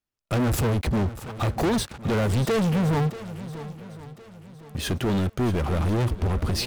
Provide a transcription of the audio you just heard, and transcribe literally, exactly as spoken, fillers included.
anaphoriquement, à cause de la vitesse du vent. Il se tourne un peu vers l'arrière pour apprécier